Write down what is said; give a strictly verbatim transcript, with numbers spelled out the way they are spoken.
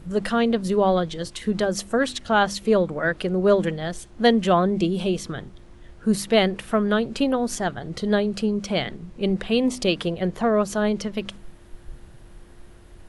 the kind of zoologist who does first-class field work in the wilderness than John D. Haseman, who spent from nineteen oh seven to nineteen ten in painstaking and thorough scientific